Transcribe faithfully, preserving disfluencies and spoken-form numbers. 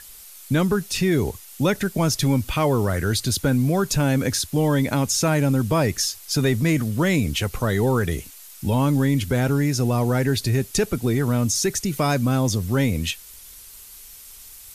Number two, Lectric wants to empower riders to spend more time exploring outside on their bikes, so they've made range a priority. Long-range batteries allow riders to hit typically around sixty-five miles of range,